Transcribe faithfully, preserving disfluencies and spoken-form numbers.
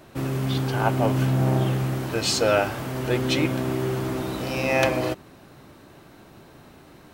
the top of this uh, big Jeep, and